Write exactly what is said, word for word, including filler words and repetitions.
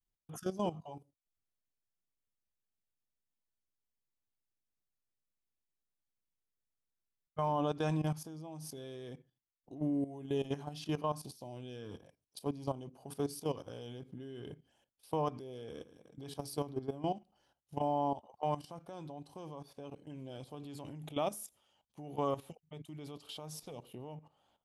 seize ans encore. Dans la dernière saison, c'est où les Hashira, ce sont les, soi-disant les professeurs et les plus forts des, des chasseurs de démons, vont, vont- chacun d'entre eux va faire une, soi-disant une classe pour euh, former tous les autres chasseurs, tu vois.